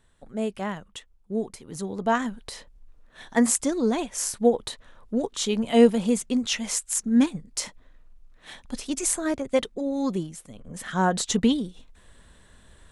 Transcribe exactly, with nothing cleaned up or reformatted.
make out what it was all about, and still less what watching over his interests meant. But he decided that all these things had to be.